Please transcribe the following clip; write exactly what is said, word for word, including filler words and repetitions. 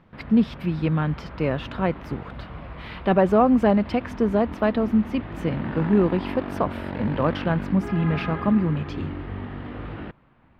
nicht wie jemand, der Streit sucht. Dabei sorgen seine Texte seit zweitausendsiebzehn gehörig für Zoff in Deutschlands muslimischer Community.